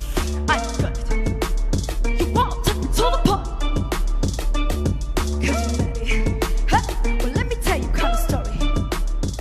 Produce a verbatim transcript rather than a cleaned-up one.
I'm good. You want to to the point, cause you're ready. Huh? Well, let me tell you kind of story.